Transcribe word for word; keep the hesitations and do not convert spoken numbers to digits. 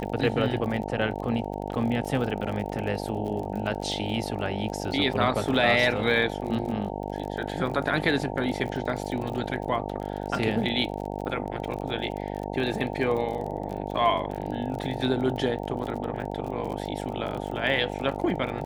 E potrebbero mm-hmm. tipo mettere alcune combinazioni, potrebbero metterle sulla C, sulla X, sì, su esatto, sulla tasto. R, su... mm-hmm. sì, cioè, ci sono tanti, anche ad esempio i semplici tasti uno, due, tre, quattro, anche sì. quelli lì, potrebbero mettere qualcosa lì. Tipo ad esempio, non so, l'utilizzo dell'oggetto potrebbero metterlo sì sulla, sulla E o sulla Q, mi pare non